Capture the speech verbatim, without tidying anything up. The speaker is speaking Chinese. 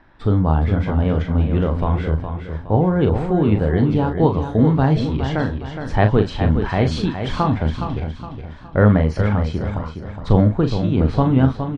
村晚上是没有什么娱乐方式，偶尔有富裕的人家过个红白喜事儿，才会请台戏唱上几天。而每次唱戏的话，总会吸引方圆